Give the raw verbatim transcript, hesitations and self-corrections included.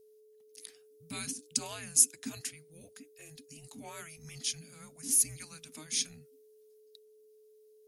Both Dyer's A Country Walk and The Inquiry mention her with singular devotion.